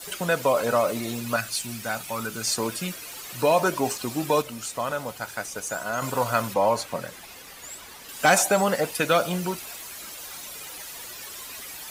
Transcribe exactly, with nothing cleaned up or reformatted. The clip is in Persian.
بتونه با ارائه این محصول در قالب صوتی باب گفتگو با دوستان متخصص امر رو هم باز کنه. قصدمون ابتدا این بود